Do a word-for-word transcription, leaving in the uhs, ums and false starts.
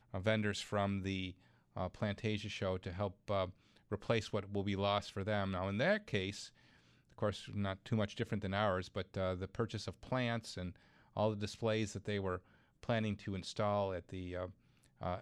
uh, vendors from the uh, Plantasia show to help uh, replace what will be lost for them. Now, in their case, of course, not too much different than ours, but uh, the purchase of plants and all the displays that they were planning to install at the uh, uh,